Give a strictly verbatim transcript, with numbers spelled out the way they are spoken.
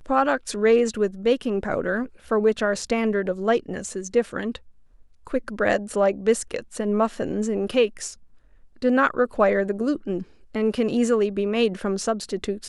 Products raised with baking powder, for which our standard of lightness is different, quick breads like biscuits and muffins and cakes, do not require the gluten and can easily be made from substitutes